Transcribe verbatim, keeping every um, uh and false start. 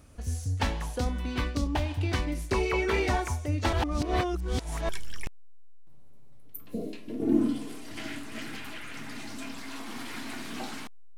Some people make it mysterious. They just roll.